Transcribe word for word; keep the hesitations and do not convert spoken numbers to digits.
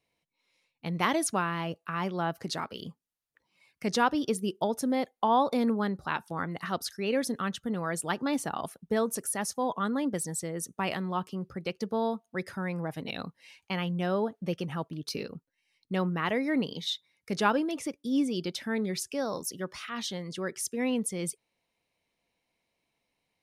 And that is why I love Kajabi. Kajabi is the ultimate all-in-one platform that helps creators and entrepreneurs like myself build successful online businesses by unlocking predictable, recurring revenue. And I know they can help you too. No matter your niche, Kajabi makes it easy to turn your skills, your passions, your experiences